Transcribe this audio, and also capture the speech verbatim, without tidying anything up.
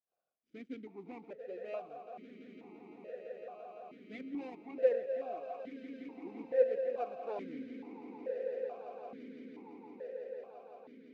Sisi ndugu zangu katika imani, kabla ya kwenda rukuu, ulipende funga mikono.